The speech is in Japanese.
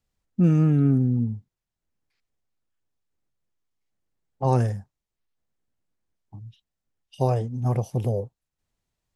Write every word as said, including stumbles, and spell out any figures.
うん。はい。はい。なるほど。